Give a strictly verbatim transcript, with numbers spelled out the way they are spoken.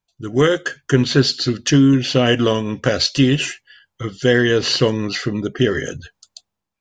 The work consists of two side-long pastiches of various songs from the period.